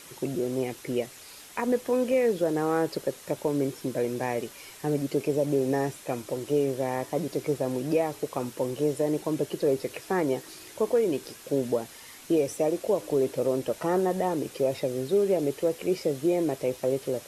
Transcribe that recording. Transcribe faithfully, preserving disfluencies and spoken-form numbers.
kujionea pia. Amepongezwa na watu katika comments mbalimbali. Amejitokeza Billnass kampongeza, akajitokeza Mwijaku kampongeza, ni kwamba kitu alichokifanya kwa kweli ni kikubwa. Yes, alikuwa kule Toronto, Canada, amekiwasha vizuri, ametuwakilisha vyema taifa letu la